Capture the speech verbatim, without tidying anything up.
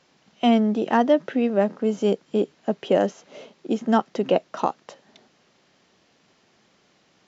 and the other prerequisite, IT appears, is not to get caught